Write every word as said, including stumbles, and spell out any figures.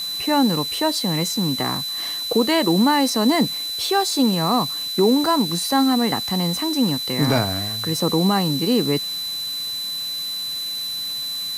표현으로 피어싱을 했습니다. 고대 로마에서는 피어싱이요, 용감 무쌍함을 나타내는 상징이었대요. 네. 그래서 로마인들이 왜